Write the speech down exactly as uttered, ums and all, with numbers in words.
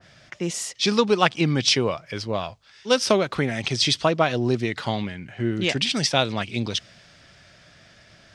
this. She's a little bit like immature as well. Let's talk about Queen Anne because she's played by Olivia Colman, who yeah. traditionally started in like English.